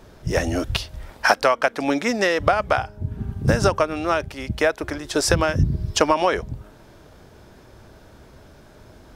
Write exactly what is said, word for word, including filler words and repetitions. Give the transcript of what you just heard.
ya nyuki. Hata wakati mwingine baba, naweza ukanunua kiatu kilichosema choma moyo.